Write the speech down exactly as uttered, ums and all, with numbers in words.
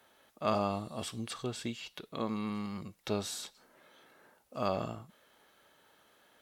äh, aus unserer Sicht, ähm, dass äh,